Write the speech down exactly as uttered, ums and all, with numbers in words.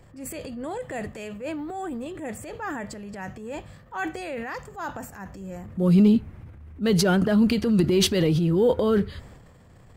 जिसे इग्नोर करते हुए मोहिनी घर से बाहर चली जाती है और देर रात वापस आती है। मोहिनी, मैं जानता हूँ कि तुम विदेश में रही हो और